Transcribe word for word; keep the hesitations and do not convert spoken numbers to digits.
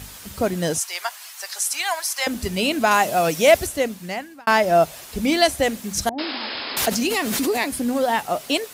koordinerede stemmer. Så Christina, hun stemte den ene vej, og Jeppe stemte den anden vej, og Camilla stemte den tredje vej. Og de, de kunne ikke engang finde ud af at ind